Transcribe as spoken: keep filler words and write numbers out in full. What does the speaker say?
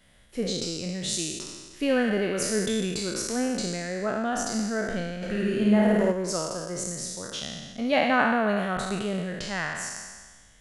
Fidgety in her seat, feeling that it was her duty to explain to Mary what must, in her opinion, be the inevitable result of this misfortune, and yet not knowing how to begin her task.